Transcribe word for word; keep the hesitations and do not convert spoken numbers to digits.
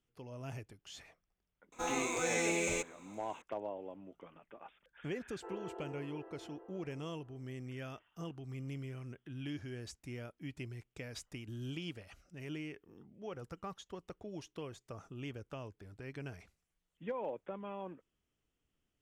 Tervetuloa lähetykseen. Kiitos. Mahtava olla mukana taas. Ventos Blues Band on julkaissut uuden albumin ja albumin nimi on lyhyesti ja ytimekkäästi Live. Eli vuodelta kaksituhattakuusitoista Live-taltiointi, eikö näin? Joo, tämä on